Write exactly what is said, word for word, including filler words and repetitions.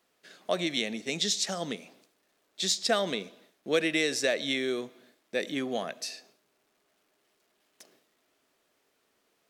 I'll give you anything. Just tell me. Just tell me what it is that you that you want.